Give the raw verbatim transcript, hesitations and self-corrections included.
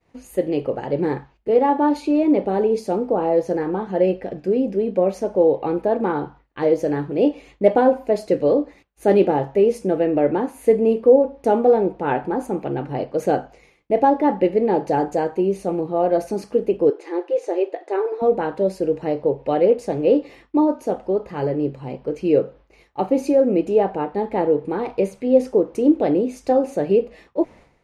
सिडनीको बारेमा गैरावासीय नेपाली संघको आयोजनामा हरेक दुई दुई वर्षको अन्तरमा आयोजना हुने नेपाल फेस्टिभल शनिबार तेइस नोभेम्बरमा सिडनीको टम्बलङ पार्कमा सम्पन्न भएको छ। नेपालका विभिन्न जात जाति समूह र संस्कृतिको झाँकी सहित टाउन हलबाट शुरू भएको परेडसँगै महोत्सवको थालनी भएको थियो। अफिसियल मिडिया पार्टनरका रूपमा एसपीएसको टिम पनि स्टल सहित